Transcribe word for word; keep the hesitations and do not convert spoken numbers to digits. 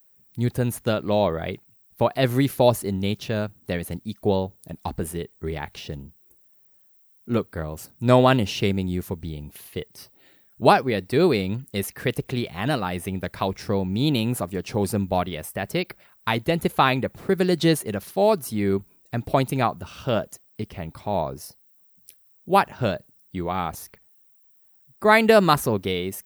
Newton's third law, right? For every force in nature, there is an equal and opposite reaction. Look, girls, no one is shaming you for being fit. What we are doing is critically analyzing the cultural meanings of your chosen body aesthetic, identifying the privileges it affords you, and pointing out the hurt it can cause. What hurt, you ask? Grindr muscle gaze